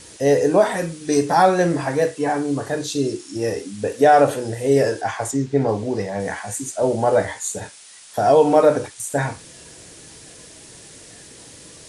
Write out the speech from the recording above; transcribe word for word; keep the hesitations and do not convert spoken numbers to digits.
آآ الواحد بيتعلّم حاجات يعني ما كانش ي ب يعرف إن هي الأحاسيس دي موجودة، يعني أحاسيس أول مرّة يحسّها، فأول مرّة بتحسّها